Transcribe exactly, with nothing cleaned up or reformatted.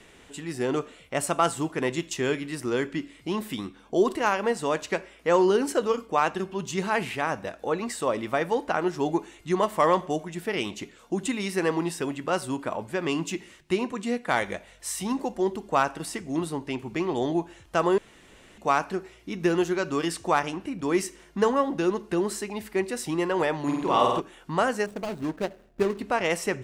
utilizando essa bazuca, né, de Chug, de Slurp, enfim. Outra arma exótica é o lançador quádruplo de rajada. Olhem só, ele vai voltar no jogo de uma forma um pouco diferente. Utiliza, né, munição de bazuca, obviamente. Tempo de recarga, cinco ponto quatro segundos, um tempo bem longo. Tamanho quatro e dano jogadores quarenta e dois. Não é um dano tão significante assim, né, não é muito alto, mas essa bazuca, pelo que parece, é